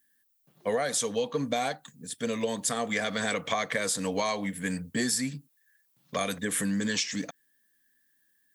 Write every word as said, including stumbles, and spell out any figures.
All right, so welcome back. It's been a long time. We haven't had a podcast in a while. We've been busy, a lot of different ministry